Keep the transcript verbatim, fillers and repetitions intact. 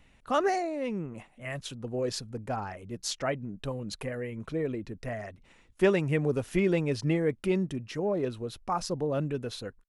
"Coming!" answered the voice of the guide, its strident tones carrying clearly to Tad, filling him with a feeling as near akin to joy as was possible under the circumstances.